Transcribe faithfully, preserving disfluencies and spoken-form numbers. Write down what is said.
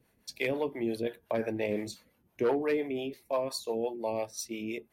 Scale of music by the names Do Re Mi Fa Sol La Si